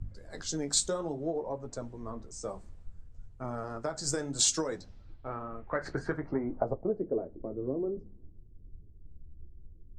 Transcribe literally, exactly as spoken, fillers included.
actually an external wall of the Temple Mount itself. Uh, that is then destroyed, uh, quite specifically as a political act by the Romans.